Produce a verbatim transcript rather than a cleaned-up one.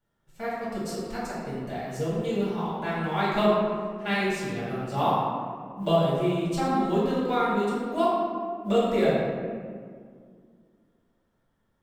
Fed có thực sự thắt chặt tiền tệ giống như họ đang nói hay không, hay chỉ là đòn gió? Bởi vì trong một mối tương quan với Trung Quốc bơm tiền